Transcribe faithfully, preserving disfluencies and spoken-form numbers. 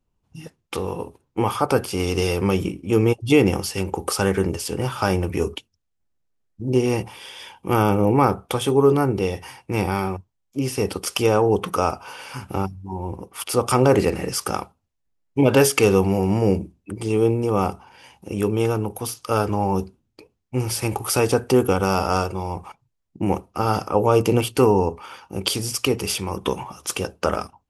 えっと、まあ、はたちで、まあ、ゆ余命じゅうねんを宣告されるんですよね、肺の病気。で、まあ、あの、まあ、年頃なんで、ね、あの、異性と付き合おうとか、あの、普通は考えるじゃないですか。まあ、ですけれども、もう、自分には余命が残す、あの、うん宣告されちゃってるから、あの、もう、あ、お相手の人を傷つけてしまうと、付き合ったら。